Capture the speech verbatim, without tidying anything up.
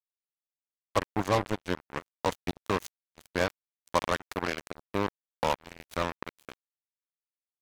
Per posar els exemples, els pintors Gispert, Ferran Cabrera Cantó o Miquel Retger.